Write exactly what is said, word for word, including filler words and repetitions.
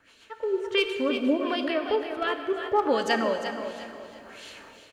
Street food मुम्बईको एउटा स्वादिष्ट भोजन हो।